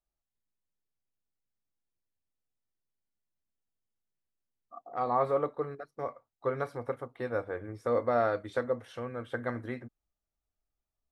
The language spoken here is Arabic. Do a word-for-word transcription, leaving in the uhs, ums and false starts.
انا عاوز اقول لك كل الناس كل الناس معترفه بكده، فاهمني؟ سواء بقى بيشجع برشلونه بيشجع مدريد.